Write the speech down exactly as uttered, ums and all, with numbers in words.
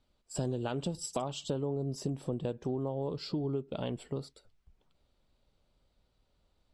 Seine Landschaftsdarstellungen sind von der Donauschule beeinflusst.